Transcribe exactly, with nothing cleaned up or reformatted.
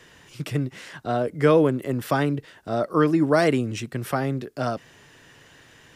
You can uh, go and, and find uh, early writings. You can find uh,